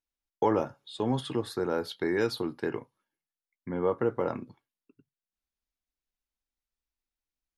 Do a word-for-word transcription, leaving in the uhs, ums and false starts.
Hola, somos los de la despedida de soltero. Me va preparando.